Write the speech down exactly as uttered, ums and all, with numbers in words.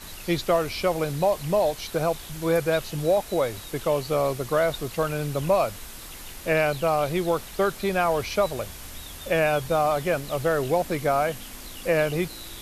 he started shoveling mulch to help. We had to have some walkways because uh, the grass was turning into mud. And uh, he worked thirteen hours shoveling. And uh, again, a very wealthy guy. And he